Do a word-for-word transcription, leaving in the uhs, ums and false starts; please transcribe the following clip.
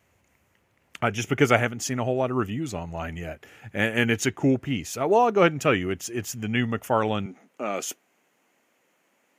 Uh, just because I haven't seen a whole lot of reviews online yet, and, and it's a cool piece. Uh, well, I'll go ahead and tell you, it's it's the new McFarlane uh,